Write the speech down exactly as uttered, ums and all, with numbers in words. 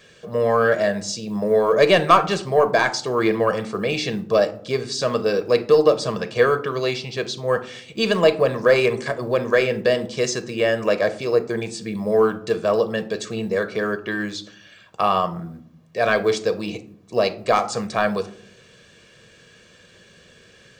more and see more, again, not just more backstory and more information, but give some of the, like, build up some of the character relationships more. Even like when Rey and when Rey and Ben kiss at the end, like, I feel like there needs to be more development between their characters. Um, and I wish that we like got some time with